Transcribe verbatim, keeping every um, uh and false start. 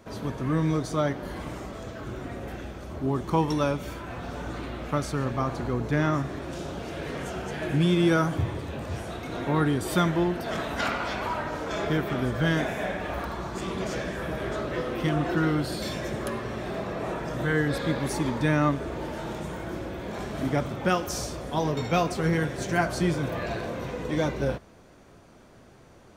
That's what the room looks like. Ward Kovalev, presser about to go down. Media already assembled here for the event. Camera crews, various people seated down. You got the belts, all of the belts right here, strap season. You got the